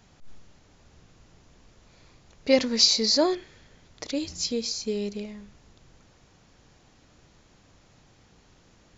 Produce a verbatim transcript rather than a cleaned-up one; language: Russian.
первый сезон третья серия